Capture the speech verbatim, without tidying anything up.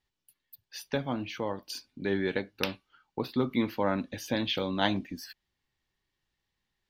Stefan Schwartz, the director, was looking for an essential nineties film.